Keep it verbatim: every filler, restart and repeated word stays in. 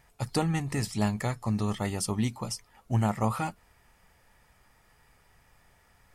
Actualmente es blanca con dos rayas oblicuas, una roja